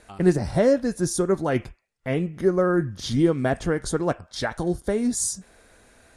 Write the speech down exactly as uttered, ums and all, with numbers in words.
And his head is this sort of like angular, geometric, sort of like jackal face.